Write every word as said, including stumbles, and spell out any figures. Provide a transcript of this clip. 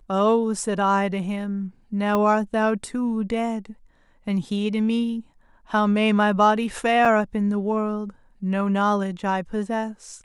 "Oh," said I to him, "now art thou too dead." And he to me, "How may my body fare up in the world? No knowledge I possess."